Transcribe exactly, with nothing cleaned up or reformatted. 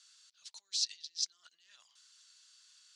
Of course it is not now.